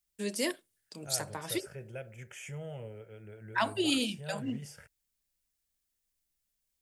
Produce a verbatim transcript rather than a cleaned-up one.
je veux dire. Donc Ah, ça donc part ça vite. serait de l'abduction. Euh, le, le- Ah le oui, bah martien, oui. lui, serait